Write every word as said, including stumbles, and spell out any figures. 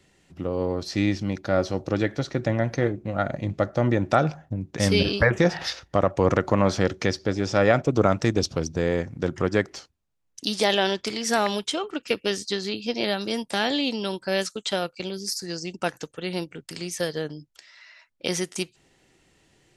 ejemplo, sísmicas o proyectos que tengan que ah, impacto ambiental en, en Sí. especies para poder reconocer qué especies hay antes, durante y después de- del proyecto. Y ya lo han utilizado mucho porque pues yo soy ingeniera ambiental y nunca había escuchado que en los estudios de impacto, por ejemplo, utilizaran ese tipo.